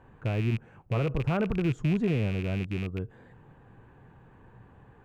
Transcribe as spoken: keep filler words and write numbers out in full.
കാര്യം വളരെ പ്രധാനപ്പെട്ട ഒരു സൂചനയാണ് കാണിക്കുന്നത്.